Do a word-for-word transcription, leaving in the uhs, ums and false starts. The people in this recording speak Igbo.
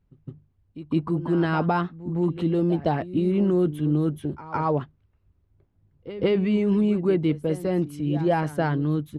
ikuku na-agba bụ kilomita iri na otu n'otu awa, ebe ihu igwe dị pasentị iri asaa na otu